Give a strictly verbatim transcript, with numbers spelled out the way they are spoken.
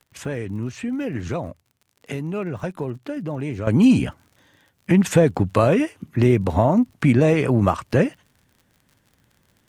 fait nous sumer le gens et nous le récolter dans les janires. Une fois coupé, les branques pilées ou martées,